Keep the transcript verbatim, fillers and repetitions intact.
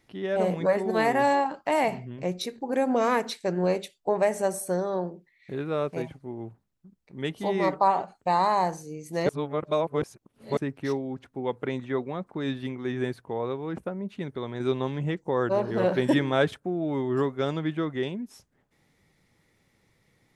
Que era É, mas não muito. era. É, Uhum. é tipo gramática, não é tipo conversação, Exato, aí, é, tipo, meio formar que pa- frases, se né? eu sou várias palavras fosse que eu, tipo, aprendi alguma coisa de inglês na escola, eu vou estar mentindo, pelo menos eu não me recordo. Eu Aham. aprendi mais, tipo, jogando videogames